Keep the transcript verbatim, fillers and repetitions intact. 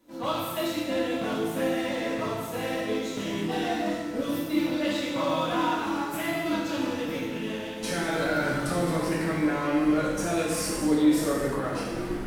Chad, uh, Tom's obviously come down, but tell us what you saw of the crash.